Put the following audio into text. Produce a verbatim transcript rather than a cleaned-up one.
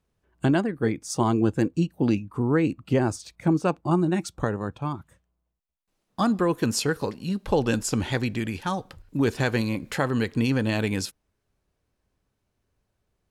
Another great song with an equally great guest comes up on the next part of our talk. On Broken Circle, you pulled in some heavy-duty help with having Trevor McNevan adding his